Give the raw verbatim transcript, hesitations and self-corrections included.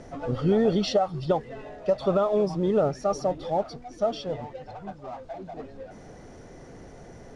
Rue Richard Vian, quatre-vingt-onze mille cinq cent trente Saint-Chéron.